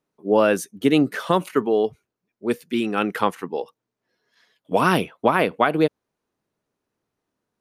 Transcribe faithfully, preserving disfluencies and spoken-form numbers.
was getting comfortable with being uncomfortable. Why? Why? Why do we have